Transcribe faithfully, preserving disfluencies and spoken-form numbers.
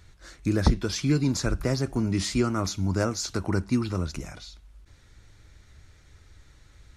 I la situació d'incertesa condiciona els models decoratius de les llars.